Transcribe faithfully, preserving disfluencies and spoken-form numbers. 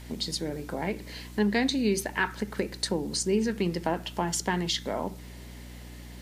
which is really great. And I'm going to use the Appliquick tools. These have been developed by a Spanish girl.